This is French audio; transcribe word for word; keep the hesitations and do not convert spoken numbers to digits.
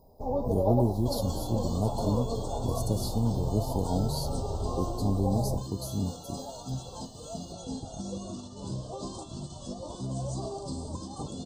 Les relevés sont faits de Mâcon, la station de référence, étant donné sa proximité.